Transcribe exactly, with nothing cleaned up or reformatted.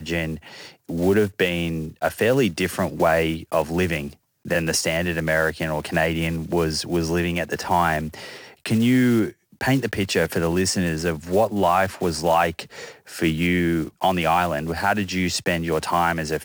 imagine would have been a fairly different way of living than the standard American or Canadian was was living at the time. Can you paint the picture for the listeners of what life was like for you on the island? How did you spend your time as a